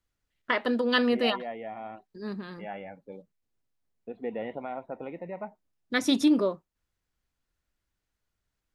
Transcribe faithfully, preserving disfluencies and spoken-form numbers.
Kayak pentungan gitu Iya, ya. iya, iya. Mhm. Iya, iya, betul. Terus bedanya sama satu lagi tadi apa? Nasi jinggo.